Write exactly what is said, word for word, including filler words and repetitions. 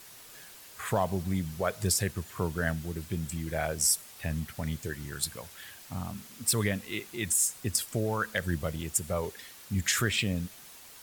probably what this type of program would have been viewed as ten, twenty, thirty years ago. Um, so again, it, it's it's for everybody. It's about nutrition,